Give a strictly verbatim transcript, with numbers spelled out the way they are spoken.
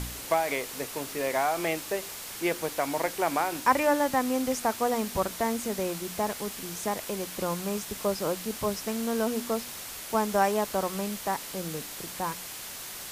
pague desconsideradamente y después estamos reclamando. Arriola también destacó la importancia de evitar utilizar electrodomésticos o equipos tecnológicos cuando haya tormenta eléctrica.